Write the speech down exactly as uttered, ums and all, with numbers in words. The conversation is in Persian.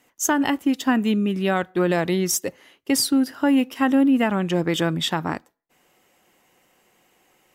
صنعتی چندین میلیارد دلاری است که سودهای کلانی در آنجا به جا می شود.